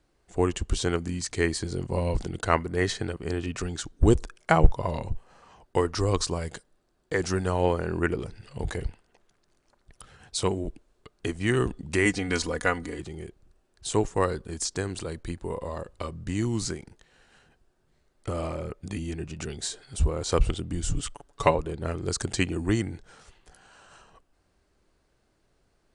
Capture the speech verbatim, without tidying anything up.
forty-two percent of these cases involved in a combination of energy drinks with alcohol or drugs like adrenal and Ritalin. Okay. So if you're gauging this like I'm gauging it, so far it stems like people are abusing uh, the energy drinks. That's why substance abuse was called it. Now let's continue reading.